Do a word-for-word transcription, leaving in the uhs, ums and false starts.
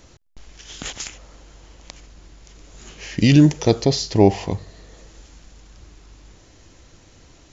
фильм катастрофа